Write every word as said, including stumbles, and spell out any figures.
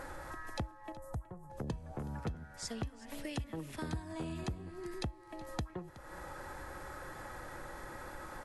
So you're afraid of falling.